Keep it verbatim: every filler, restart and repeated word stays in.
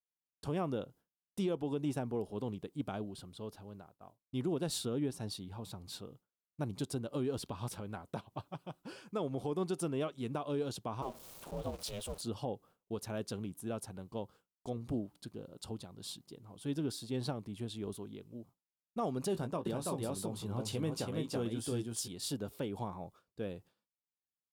同样的，第二波跟第三波的活动，你的一百五十什么时候才会拿到？你如果在十二月三十一号上车，那你就真的二月二十八号才会拿到。那我们活动就真的要延到二月二十八号活动结束之后，我才来整理资料，才能够公布这个抽奖的时间。所以这个时间上的确是有所延误。那我们这团到底要送什么东西？然后前面讲了一堆就是解释的废话。对，